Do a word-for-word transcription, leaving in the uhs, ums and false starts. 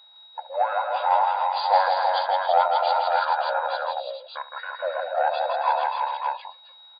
Silence, silence, silence, and people across the desert.